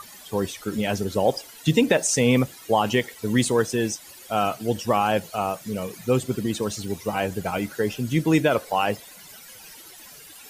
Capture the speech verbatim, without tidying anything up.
regulatory scrutiny as a result. Do you think that same logic, the resources uh, will drive, uh, you know, those with the resources will drive the value creation? Do you believe that applies?